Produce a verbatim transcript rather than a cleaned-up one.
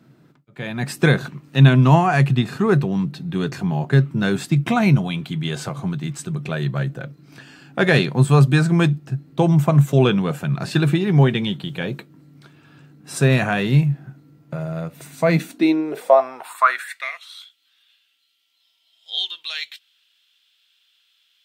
Okay, en ek's terug. En nou na ek die groot hond doodgemaak het, nou is die klein hondjie besig om met iets te beklei buite. Okay, ons was besig met Tom van Vollenhoven. As julle vir hierdie mooi dingetjie kyk, sê hy uh, vyftien van vyftig Holdenblyk